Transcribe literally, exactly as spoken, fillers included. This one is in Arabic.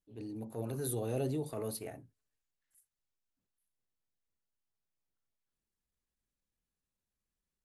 بالمكونات الصغيرة دي وخلاص يعني.